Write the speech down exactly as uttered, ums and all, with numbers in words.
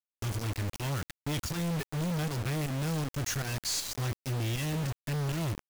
of Linkin Park. The acclaimed nu metal band known for tracks like In the End and No.